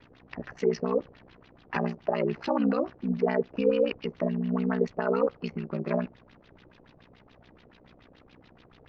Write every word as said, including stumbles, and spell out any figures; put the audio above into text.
acceso hasta el fondo, ya que está en muy mal estado y se encuentran